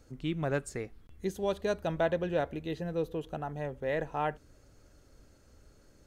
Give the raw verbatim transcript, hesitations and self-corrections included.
की मदद से। इस वॉच के साथ कंपैटिबल जो एप्लीकेशन है दोस्तों उसका नाम है वेयर हार्ट।